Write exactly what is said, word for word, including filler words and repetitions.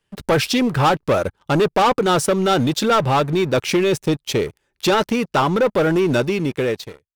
પશ્ચિમ ઘાટ પર અને પાપનાસમના નીચલા ભાગની દક્ષિણે સ્થિત છે, જ્યાંથી તામ્રપર્ણી નદી નીકળે છે.